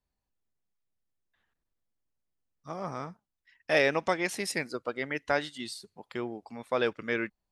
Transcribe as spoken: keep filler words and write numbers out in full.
Aham. É, eu não paguei seiscentos, eu paguei metade disso, porque eu, como eu falei, o primeiro